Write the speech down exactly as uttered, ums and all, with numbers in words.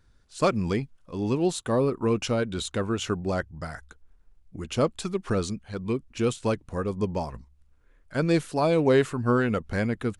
Suddenly, a little scarlet roachide discovers her black back, which up to the present had looked just like part of the bottom, and they fly away from her in a panic of